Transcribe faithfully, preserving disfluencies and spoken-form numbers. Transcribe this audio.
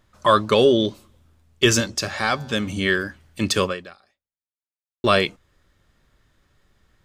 our goal isn't to have them here until they die. Like,